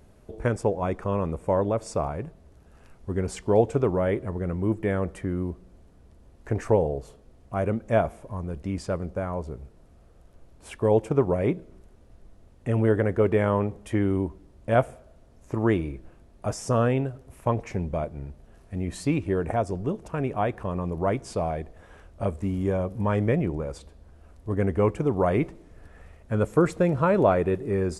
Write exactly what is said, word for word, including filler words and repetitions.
pencil icon on the far left side. We're going to scroll to the right and we're going to move down to Controls, item F on the D seven thousand. Scroll to the right and we're going to go down to F three, Assign Function button. And you see here it has a little tiny icon on the right side of the uh, My Menu list. We're going to go to the right, and the first thing highlighted is